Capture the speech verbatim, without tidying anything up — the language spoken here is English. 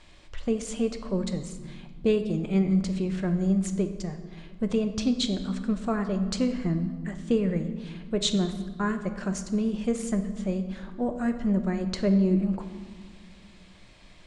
Police headquarters begging an interview from the inspector with the intention of confiding to him a theory which must either cost me his sympathy or open the way to a new inquiry.